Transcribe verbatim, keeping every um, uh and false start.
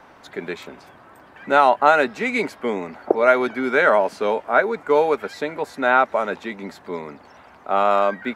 conditions. Now on a jigging spoon, what I would do there also, I would go with a single snap on a jigging spoon. Um,